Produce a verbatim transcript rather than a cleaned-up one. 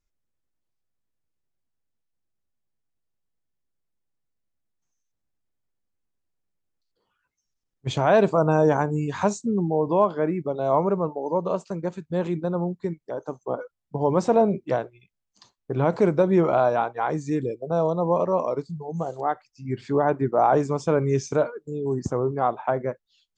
مش عارف، انا يعني حاسس ان الموضوع غريب. انا عمري ما الموضوع ده اصلا جه في دماغي ان انا ممكن يعني. طب هو مثلا يعني الهاكر ده بيبقى يعني عايز ايه؟ لان انا وانا بقرا قريت ان هم انواع كتير. في واحد بيبقى عايز مثلا يسرقني ويساومني على الحاجه،